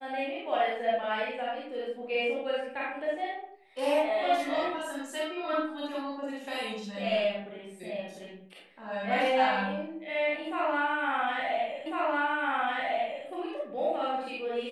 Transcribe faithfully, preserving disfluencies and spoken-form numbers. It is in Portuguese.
nem memórias, é mais aventuras, porque são coisas que tá acontecendo. É, continua É, passando. Sempre um ano que vai ter alguma coisa diferente, né? sempre, sempre. Ah, mas É, tá. em, é, em falar, é, em falar, é, foi muito bom falar contigo aí.